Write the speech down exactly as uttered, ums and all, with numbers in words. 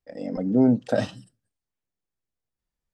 يعني مجنون.